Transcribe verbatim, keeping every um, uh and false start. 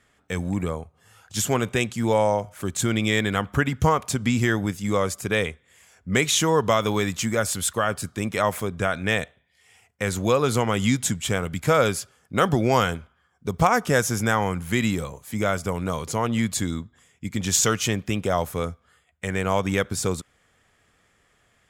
and Wudo. Just want to thank you all for tuning in, and I'm pretty pumped to be here with you guys today. Make sure, by the way, that you guys subscribe to think alpha dot net as well as on my YouTube channel because, number one, the podcast is now on video. If you guys don't know, it's on YouTube. You can just search in Think Alpha, and then all the episodes.